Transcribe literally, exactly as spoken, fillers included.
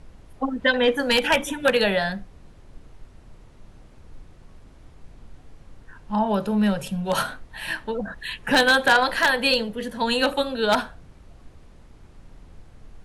我好像没没太听过这个人。哦，我都没有听过。我可能咱们看的电影不是同一个风格。